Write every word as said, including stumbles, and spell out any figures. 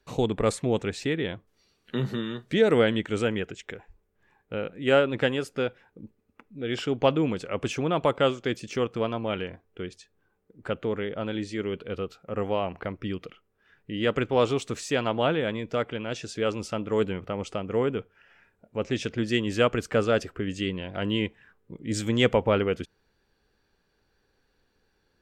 по ходу просмотра серии. Угу. Первая микрозаметочка. Я, наконец-то, решил подумать, а почему нам показывают эти чертовы аномалии, то есть, которые анализирует этот эр ви-эй-компьютер. И я предположил, что все аномалии, они так или иначе связаны с андроидами, потому что андроиды, в отличие от людей, нельзя предсказать их поведение. Они извне попали в эту...